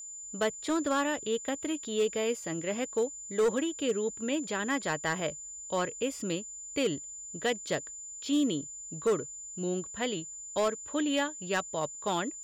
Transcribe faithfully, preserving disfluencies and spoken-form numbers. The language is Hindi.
बच्चों द्वारा एकत्र किए गए संग्रह को लोहड़ी के रूप में जाना जाता है और इसमें तिल, गज्जक, चीनी, गुड़, मूंगफली और फुलिया या पॉपकॉर्न